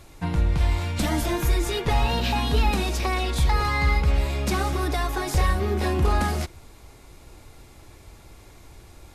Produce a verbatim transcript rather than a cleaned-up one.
嘲笑自己被黑夜拆穿，找不到方向灯光。